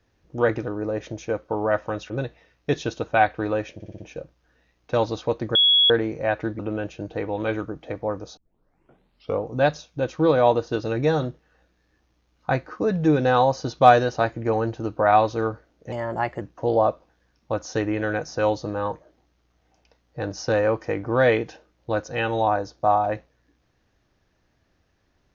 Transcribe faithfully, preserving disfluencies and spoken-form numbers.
regular relationship or reference from any. It's just a fact relationship. It tells us what the granularity, attribute, dimension table, and measure group table are the same. So that's that's really all this is. And again, I could do analysis by this. I could go into the browser and I could pull up, let's say, the internet sales amount and say, okay, great, let's analyze by